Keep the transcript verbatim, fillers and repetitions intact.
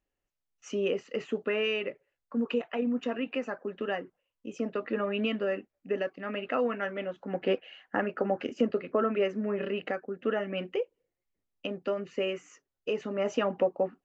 Sí, es, es súper, como que hay mucha riqueza cultural y siento que uno viniendo de, de Latinoamérica, bueno, al menos como que a mí como que siento que Colombia es muy rica culturalmente, entonces eso me hacía un poco